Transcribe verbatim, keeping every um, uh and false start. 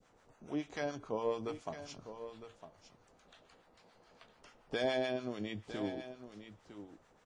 we can call the function. Then we need to